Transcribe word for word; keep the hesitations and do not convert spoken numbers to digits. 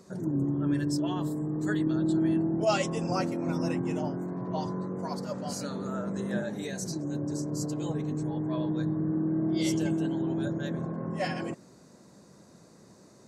I mean, it's off pretty much. I mean, well, he didn't like it when I let it get all, all crossed up on so, it. So uh, the uh, E S, the stability control probably yeah, stepped in a little bit, maybe. Yeah, I mean.